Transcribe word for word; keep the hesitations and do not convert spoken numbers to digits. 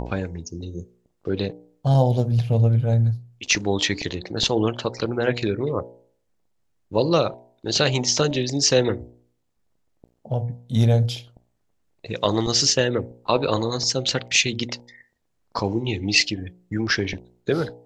Papaya mıydı neydi? Böyle Aa, olabilir olabilir, aynen. içi bol çekirdekli. Mesela onların tatlarını merak ediyorum ama. Valla mesela Hindistan cevizini sevmem. Abi iğrenç. E, ananası sevmem. Abi ananas sert bir şey git. Kavun ye mis gibi. Yumuşacık. Değil mi?